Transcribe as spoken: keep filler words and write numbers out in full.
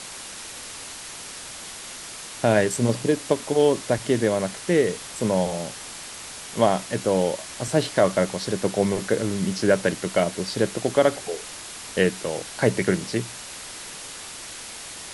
はい、その知床だけではなくて、その、まあ、えっと、旭川からこう知床を向かう道だったりとか、あと知床からこう、えっと、帰ってくる道